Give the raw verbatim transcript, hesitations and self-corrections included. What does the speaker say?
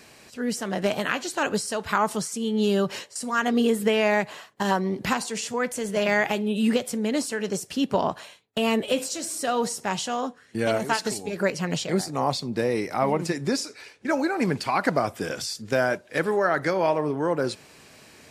through some of it. And I just thought it was so powerful seeing you. Swanami is there. Um, Pastor Schwartz is there, and you get to minister to this people. And it's just so special. Yeah, and I thought this cool. would be a great time to share. It was it. an awesome day. I mm-hmm. want to say this, you know, we don't even talk about this, that everywhere I go all over the world as